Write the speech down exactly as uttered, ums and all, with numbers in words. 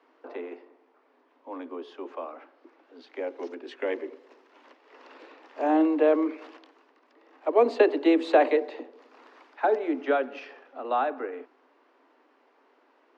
only goes so far, as Gert will be describing. And um, I once said to Dave Sackett, how do you judge a library?